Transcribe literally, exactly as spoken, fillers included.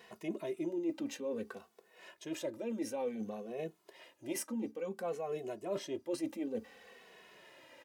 a tým aj imunitu človeka. Čo je však veľmi zaujímavé, výskumy preukázali na ďalšie pozitívne